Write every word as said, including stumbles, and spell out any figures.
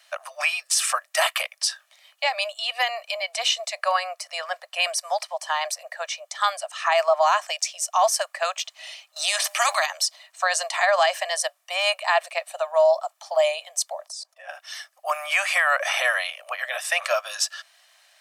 leads for decades. Yeah, I mean, even in addition to going to the Olympic Games multiple times and coaching tons of high-level athletes, he's also coached youth programs for his entire life and is a big advocate for the role of play in sports. Yeah. When you hear Harry, what you're going to think of is